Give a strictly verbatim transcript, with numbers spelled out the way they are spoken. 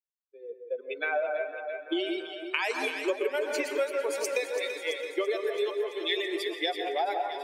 terminada. Y ahí, lo primero, insisto, es pues este, eh, yo había tenido oportunidad en la iniciativa privada,